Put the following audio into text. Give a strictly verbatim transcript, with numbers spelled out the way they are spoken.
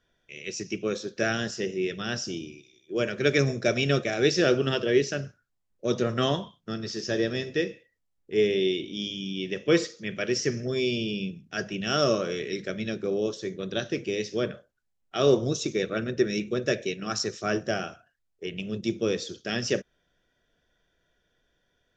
ese tipo de sustancias y demás. Y, y bueno, creo que es un camino que a veces algunos atraviesan, otros no, no necesariamente. Eh, y después me parece muy atinado el camino que vos encontraste, que es, bueno, hago música y realmente me di cuenta que no hace falta eh, ningún tipo de sustancia